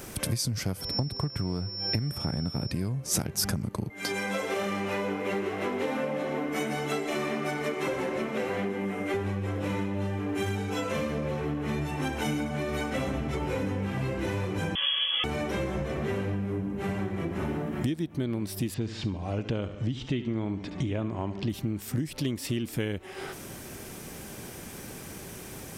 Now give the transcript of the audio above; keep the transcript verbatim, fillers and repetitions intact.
Wissenschaft und Kultur im Freien Radio Salzkammergut. Wir widmen uns dieses Mal der wichtigen und ehrenamtlichen Flüchtlingshilfe.